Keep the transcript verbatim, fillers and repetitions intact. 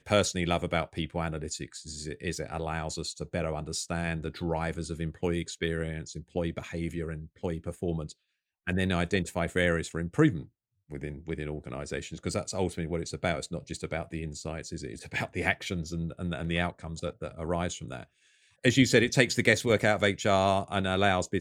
personally love about people analytics is, is it allows us to better understand the drivers of employee experience, employee behavior, and employee performance, and then identify for areas for improvement within within organizations, because that's ultimately what it's about. It's not just about the insights, is it? It's about the actions and and, and the outcomes that, that arise from that. As you said, it takes the guesswork out of H R and allows